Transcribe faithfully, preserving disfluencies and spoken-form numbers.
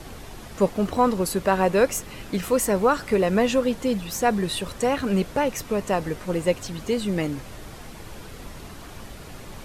Pour comprendre ce paradoxe, il faut savoir que la majorité du sable sur Terre n'est pas exploitable pour les activités humaines.